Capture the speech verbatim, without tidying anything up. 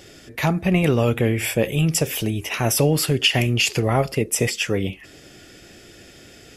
The company logo for Interfleet has also changed throughout its history.